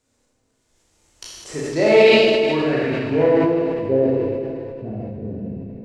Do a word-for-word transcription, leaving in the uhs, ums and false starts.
Today, we're going to begin the